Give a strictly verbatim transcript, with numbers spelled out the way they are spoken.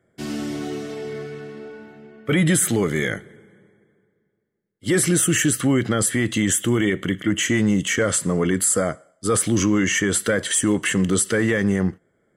Предисловие. Если существует на свете история приключений частного лица, заслуживающая стать всеобщим достоянием,